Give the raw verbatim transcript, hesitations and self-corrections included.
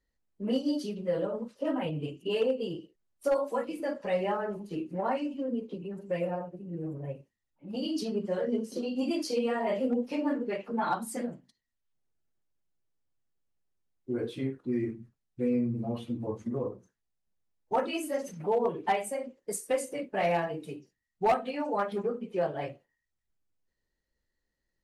మీ జీవితంలో ముఖ్యమైనది ఏది? So what is the priority? Why you need to give priority in your life? నీ జీవితంలో ఇది చేయాలని ముఖ్యమంత్రి పెట్టుకున్న అంశం. To achieve the main most important goal. What is that goal? I said a specific priority. What do you want to do with your life?